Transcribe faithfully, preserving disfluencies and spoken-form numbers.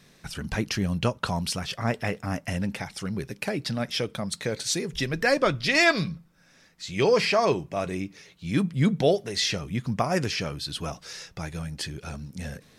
Catherine, patreon.com slash I-A-I-N and Catherine with a K. Tonight's show comes courtesy of Jim Adebo. Jim! It's your show, buddy. You you bought this show. You can buy the shows as well by going to um, uh,